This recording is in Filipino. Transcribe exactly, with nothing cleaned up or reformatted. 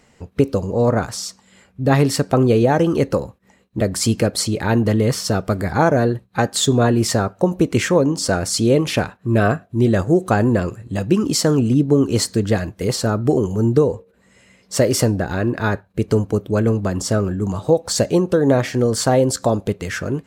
pitong oras. Dahil sa pangyayaring ito, nagsikap si Andales sa pag-aaral at sumali sa kompetisyon sa siyensya na nilahukan ng labing isang libong estudyante sa buong mundo. Sa isandaan at pitumput walong bansang lumahok sa International Science Competition,